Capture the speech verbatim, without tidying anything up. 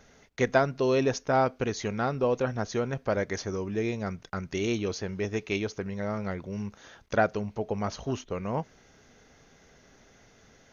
¿Qué tanto él está presionando a otras naciones para que se dobleguen an- ante ellos en vez de que ellos también hagan algún trato un poco más justo, ¿no?